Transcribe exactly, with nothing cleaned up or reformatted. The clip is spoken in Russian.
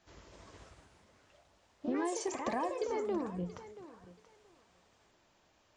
И моя сестра тебя любит.